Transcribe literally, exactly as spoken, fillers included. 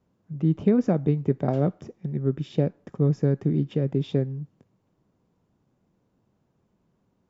Details are being developed and it will be shared closer to each edition.